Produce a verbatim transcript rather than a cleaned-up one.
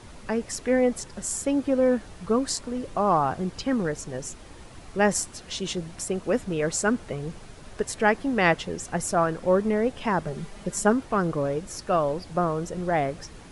I experienced a singular ghostly awe and timorousness, lest she should sink with me or something. But striking matches, I saw an ordinary cabin, with some fungoids, skulls, bones, and rags,